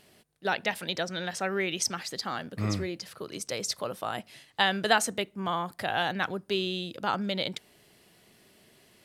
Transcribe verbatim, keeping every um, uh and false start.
like definitely doesn't unless I really smash the time, because mm. it's really difficult these days to qualify. Um, but that's a big marker, and that would be about a minute and